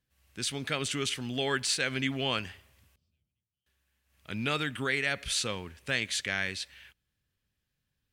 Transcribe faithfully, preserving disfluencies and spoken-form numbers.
This one comes to us from Lord seventy-one. Another great episode. Thanks, guys.